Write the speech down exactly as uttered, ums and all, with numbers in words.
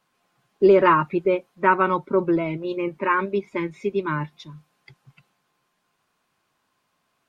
Le rapide davano problemi in entrambi i sensi di marcia.